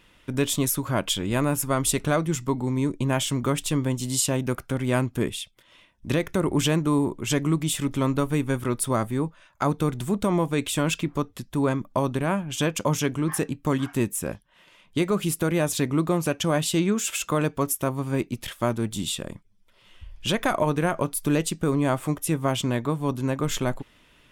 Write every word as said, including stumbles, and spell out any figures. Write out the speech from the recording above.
Serdecznie słuchaczy, ja nazywam się Klaudiusz Bogumił i naszym gościem będzie dzisiaj dr Jan Pyś, dyrektor Urzędu Żeglugi Śródlądowej we Wrocławiu, autor dwutomowej książki pod tytułem Odra – Rzecz o żegludze i polityce. Jego historia z żeglugą zaczęła się już w szkole podstawowej i trwa do dzisiaj. Rzeka Odra od stuleci pełniła funkcję ważnego wodnego szlaku.